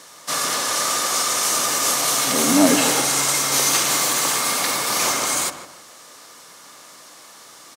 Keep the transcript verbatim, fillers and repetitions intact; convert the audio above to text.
Very nice.